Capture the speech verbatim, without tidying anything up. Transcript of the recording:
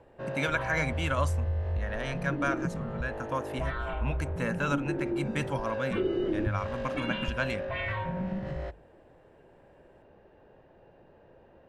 تجيب لك حاجه كبيره اصلا، يعني ايا كان بقى على حسب الولايه اللي انت هتقعد فيها. وممكن ت- تقدر ان انت تجيب بيت وعربيه، يعني العربيات برضو هناك مش غاليه.